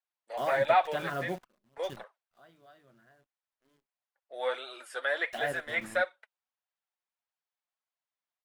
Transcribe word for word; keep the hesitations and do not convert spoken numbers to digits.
هم اه انت هيلعبوا بتتكلم على الاثنين بكره ماتش ال- بكره، ايوه ايوه انا عارف. مم. والزمالك مش لازم عارف والله. يكسب